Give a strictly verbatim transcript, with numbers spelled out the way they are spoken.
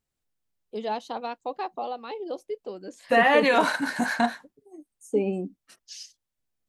Eu já achava a Coca-Cola mais doce de todas. Sério? Sim.